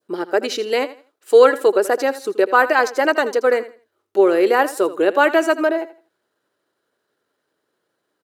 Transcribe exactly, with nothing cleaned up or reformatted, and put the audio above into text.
म्हाका दिशिल्लें फोर्ड फोकसाचे सुटे पार्ट आसचे ना तांचेकडेन. पळयल्यार सगळे पार्ट आसात मरे.